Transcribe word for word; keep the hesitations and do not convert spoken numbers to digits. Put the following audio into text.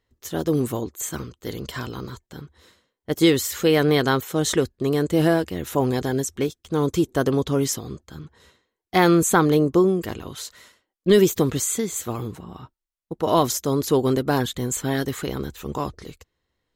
Trade hon våldsamt i den kalla natten. Ett ljussken nedanför sluttningen till höger fångade hennes blick när hon tittade mot horisonten. En samling bungalows. Nu visste hon precis var hon var. Och på avstånd såg hon det bärnstensfärgade skenet från gatlykt.